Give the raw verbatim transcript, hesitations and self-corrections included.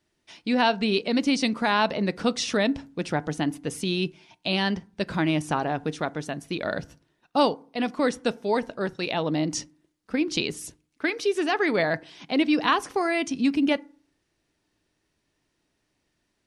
You have the imitation crab and the cooked shrimp, which represents the sea, and the carne asada, which represents the earth. Oh, and of course, the fourth earthly element, cream cheese. Cream cheese is everywhere. And if you ask for it, you can get